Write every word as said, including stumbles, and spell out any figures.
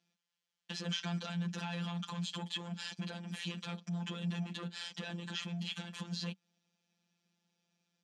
Es entstand eine Dreiradkonstruktion mit einem Viertaktmotor in der Mitte, der eine Geschwindigkeit von sechs